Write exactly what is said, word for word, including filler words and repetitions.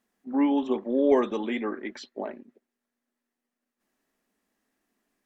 rules of war, the leader explained.